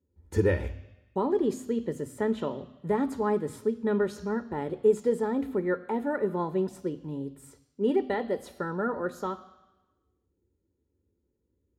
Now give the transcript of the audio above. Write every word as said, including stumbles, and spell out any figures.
today. Quality sleep is essential. That's why the Sleep Number Smart Bed is designed for your ever-evolving sleep needs. Need a bed that's firmer or soft?